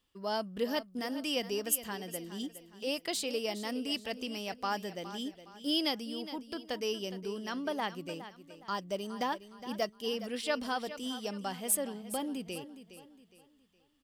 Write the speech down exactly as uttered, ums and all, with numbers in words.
ವ ಬೃಹತ್ ನಂದಿಯ ದೇವಸ್ಥಾನದಲ್ಲಿ ಏಕಶಿಲೆಯ ನಂದಿ ಪ್ರತಿಮೆಯ ಪಾದದಲ್ಲಿ ಈ ನದಿಯು ಹುಟ್ಟುತ್ತದೆ ಎಂದು ನಂಬಲಾಗಿದೆ, ಆದ್ದರಿಂದ ಇದಕ್ಕೆ ವೃಷಭಾವತಿ ಎಂಬ ಹೆಸರು ಬಂದಿದೆ.